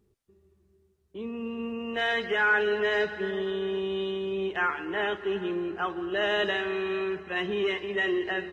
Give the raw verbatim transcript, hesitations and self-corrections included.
إنا جعلنا في أعناقهم أغلالا فهي إلى الأذقان